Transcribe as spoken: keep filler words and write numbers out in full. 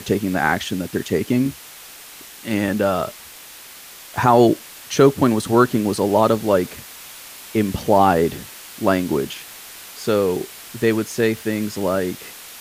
taking the action that they're taking. And uh, how Choke Point was working was a lot of like implied language. So they would say things like,